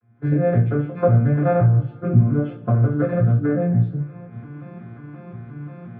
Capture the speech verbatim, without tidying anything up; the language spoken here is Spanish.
Hechos fueron declarados nulos por los decretos de Venecia.